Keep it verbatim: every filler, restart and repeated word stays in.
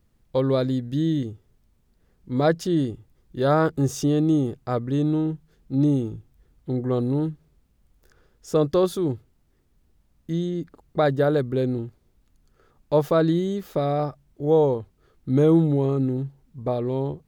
Olualibi maci ya nsieni abrinu ni nglonu santosu i kpajalebrenu ofalifa wo mewumuanu balon